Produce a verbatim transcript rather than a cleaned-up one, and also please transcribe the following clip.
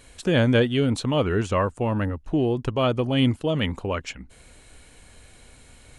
Understand that you and some others are forming a pool to buy the Lane Fleming collection.